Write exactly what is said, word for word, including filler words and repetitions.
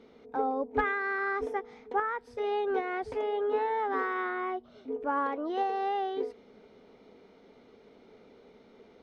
欧巴桑，wat zingen, zingen wij van Jezus.